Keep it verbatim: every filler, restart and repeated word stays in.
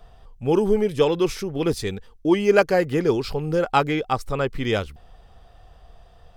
মরুভূমির জলদস্যু বলেছেন ওই এলাকায় গেলেও সন্ধের আগে আস্তানায় ফিরে আসব